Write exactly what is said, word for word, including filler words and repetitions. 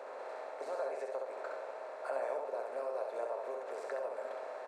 It's not an easy topic, and I hope that now that we have a broad-based government,